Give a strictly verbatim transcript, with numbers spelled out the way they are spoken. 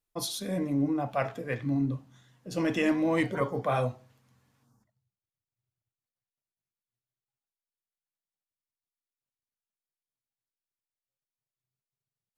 No sucede en ninguna parte del mundo. Eso me tiene muy preocupado.